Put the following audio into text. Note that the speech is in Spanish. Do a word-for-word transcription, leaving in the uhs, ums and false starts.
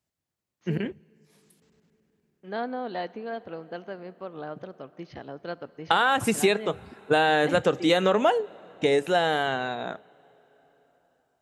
Ujú. No, no, la te iba a preguntar también por la otra tortilla, la otra tortilla Ah, más sí, grande. cierto. La, es la tortilla Sí. normal, que es la